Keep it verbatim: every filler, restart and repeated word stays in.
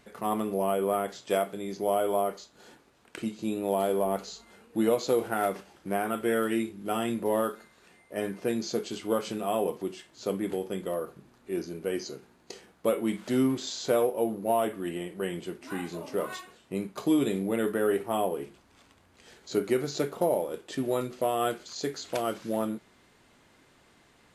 common lilacs, Japanese lilacs, Peking lilacs. We also have nannyberry, nine bark, and things such as Russian olive, which some people think are is invasive. But we do sell a wide range of trees and shrubs, including winterberry holly. So give us a call at two one five, six five one